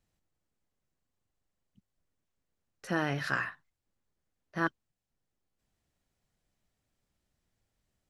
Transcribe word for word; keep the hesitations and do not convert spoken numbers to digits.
ใช่ค่ะถ้า